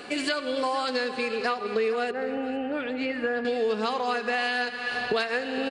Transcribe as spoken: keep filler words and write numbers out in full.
نعجز الله في الأرض ولن نعجزه هربا وأن